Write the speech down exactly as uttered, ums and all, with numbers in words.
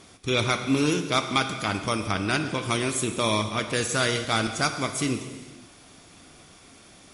เพื่อหับมือกับมาตรการผ่อนผันนั้นพวกเขายังสืบต่อเอาใจใส่การซักวัคซีน